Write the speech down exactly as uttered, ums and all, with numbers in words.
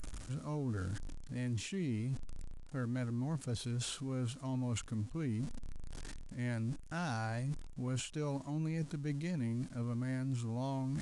was older, and she, her metamorphosis was almost complete, and I was still only at the beginning of a man's long